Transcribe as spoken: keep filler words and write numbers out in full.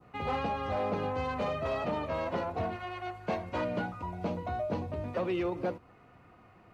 कवियों का